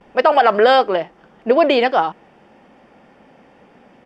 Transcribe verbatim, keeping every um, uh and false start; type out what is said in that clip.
ไม่ต้องมาลำเลิกเลยนึกว่าดีนักเหรอ